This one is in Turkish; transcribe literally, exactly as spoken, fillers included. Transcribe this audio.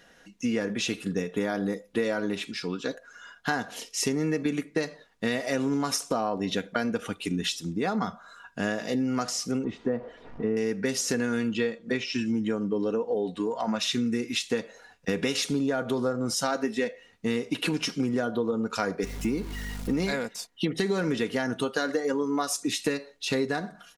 gittiği yer bir şekilde realle, realleşmiş olacak. Ha, seninle birlikte e, Elon Musk da ağlayacak. Ben de fakirleştim diye ama e, Elon Musk'ın işte beş e, sene önce beş yüz milyon doları olduğu ama şimdi işte e, beş milyar dolarının sadece e, iki buçuk milyar dolarını kaybettiği ne evet. kimse görmeyecek. Yani totalde Elon Musk işte şeyden